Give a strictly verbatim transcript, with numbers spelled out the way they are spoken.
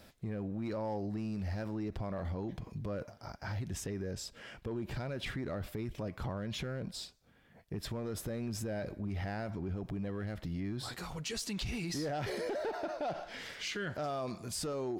you know, we all lean heavily upon our hope, but I, I hate to say this, but we kind of treat our faith like car insurance. It's one of those things that we have, but we hope we never have to use. Like, oh, just in case. Yeah. Sure. Um, so